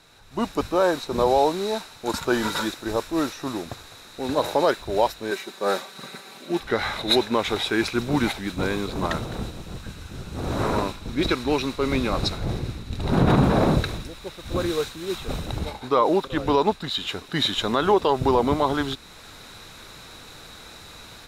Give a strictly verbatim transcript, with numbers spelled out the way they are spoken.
Мы пытаемся на волне, вот стоим здесь, приготовить шулем. У нас фонарь классный, я считаю. Утка, вот наша вся, если будет видно, я не знаю. Ветер должен поменяться. Ну, то, что творилось вечер. Да, утки было, ну, тысяча, тысяча налетов было, мы могли взять.